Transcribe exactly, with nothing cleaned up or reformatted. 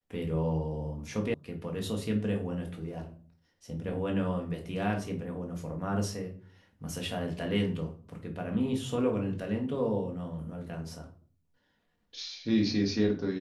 Pero yo pienso que por eso siempre es bueno estudiar, siempre es bueno investigar, siempre es bueno formarse, más allá del talento, porque para mí solo con el talento no, no alcanza. Sí, sí, es cierto.